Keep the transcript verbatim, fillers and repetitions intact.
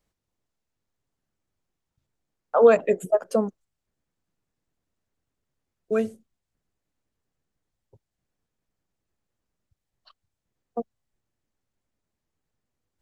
Ah ouais, exactement. Oui.